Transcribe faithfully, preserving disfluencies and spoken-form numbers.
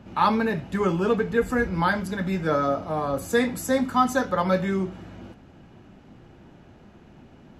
I'm gonna do a little bit different. Mine's gonna be the uh, same same concept, but I'm gonna do